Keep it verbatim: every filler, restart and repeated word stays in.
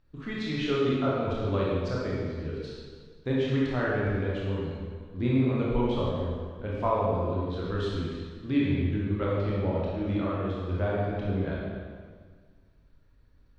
Lucrezia showed the utmost delight in accepting these gifts. Then she retired into the next room, leaning on the Pope's arm, and followed by the ladies of her suite, leaving Duke Valentinois to do the honors of the Vatican tomb at